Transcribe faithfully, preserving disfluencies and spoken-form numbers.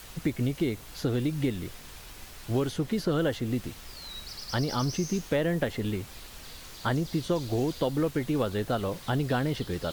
पिकनिकेक सहलीक गेल्ली. वर्सुकी सहल आशिल्ली ती आनी आमची ती पॅरंट आशिल्ली आनी तिचो घोव तबलो पेटी वाजयतालो आनी गाणें शिकयतालो.